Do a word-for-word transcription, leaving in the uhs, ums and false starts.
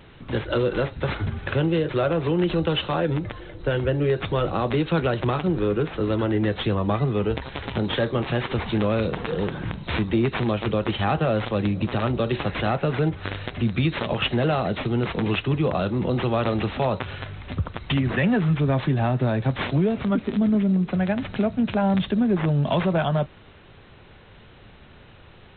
Das, also das, das können wir jetzt leider so nicht unterschreiben, denn wenn du jetzt mal A B Vergleich machen würdest, also wenn man den jetzt hier mal machen würde, dann stellt man fest, dass die neue äh, C D zum Beispiel deutlich härter ist, weil die Gitarren deutlich verzerrter sind, die Beats auch schneller als zumindest unsere Studioalben und so weiter und so fort. Die Gesänge sind sogar viel härter. Ich habe früher zum Beispiel immer nur so mit so einer ganz glockenklaren Stimme gesungen, außer bei Anna